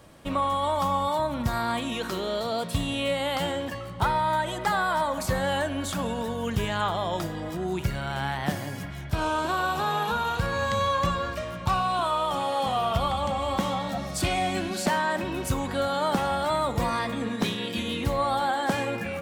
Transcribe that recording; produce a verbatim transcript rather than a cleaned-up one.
梦奈何天，爱到深处了无缘。啊哦，千山阻隔。